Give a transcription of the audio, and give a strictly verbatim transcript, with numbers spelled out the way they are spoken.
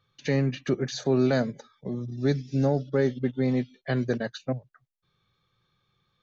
strained to its full length, with no break between it and the next note.